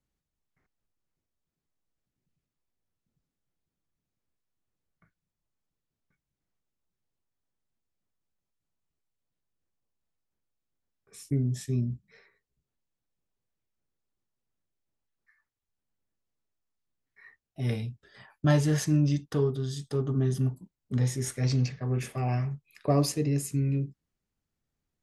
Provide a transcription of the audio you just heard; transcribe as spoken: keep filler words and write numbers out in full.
Sim, sim. É. Mas assim, de todos, de todo mesmo, desses que a gente acabou de falar, qual seria assim